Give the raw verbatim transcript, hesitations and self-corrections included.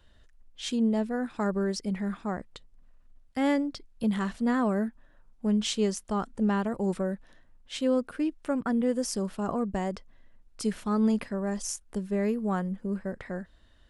she never harbors in her heart. And in half an hour, when she has thought the matter over, she will creep from under the sofa or bed to fondly caress the very one who hurt her.